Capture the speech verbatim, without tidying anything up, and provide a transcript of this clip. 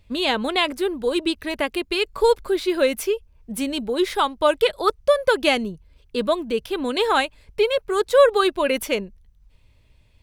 আমি এমন একজন বই বিক্রেতাকে পেয়ে খুব খুশি হয়েছি, যিনি বই সম্পর্কে অত্যন্ত জ্ঞানী এবং দেখে মনে হয় তিনি প্রচুর বই পড়েছেন।